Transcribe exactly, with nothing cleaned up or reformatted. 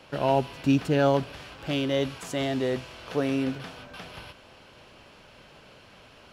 They're all detailed, painted, sanded, cleaned.